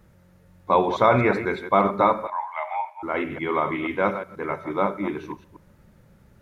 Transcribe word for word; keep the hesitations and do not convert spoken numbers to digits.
Pausanias de Esparta proclamó la inviolabilidad de la ciudad y de sus